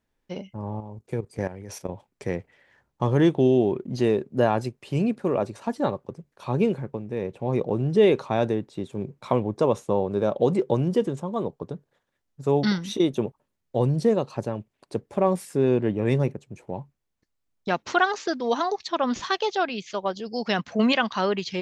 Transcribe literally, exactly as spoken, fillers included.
네. 아, 오케이, 오케이, 알겠어. 오케이. 아, 그리고 이제 나 아직 비행기표를 아직 사진 않았거든? 가긴 갈 건데 정확히 언제 가야 될지 좀 감을 못 잡았어. 근데 내가 어디, 언제든 상관없거든? 그래서 응. 혹시 좀 언제가 가장 진짜 프랑스를 여행하기가 좀 좋아? 야, 프랑스도 한국처럼 사계절이 있어가지고 그냥 봄이랑 가을이 제일